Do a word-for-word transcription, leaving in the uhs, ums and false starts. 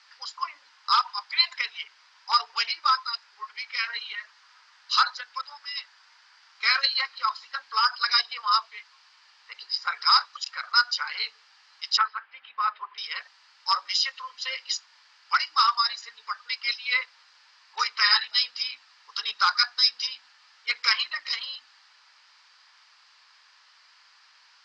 उसको आप अपग्रेड करिए। और वही बात आज बोर्ड भी कह रही है, हर जनपदों में कह रही है कि ऑक्सीजन प्लांट लगाइए वहां पे, लेकिन सरकार कुछ करना चाहे, इच्छा शक्ति की बात होती है। और निश्चित रूप से इस बड़ी महामारी से निपटने के लिए कोई तैयारी नहीं थी, उतनी ताकत नहीं थी। ये कहीं ना कहीं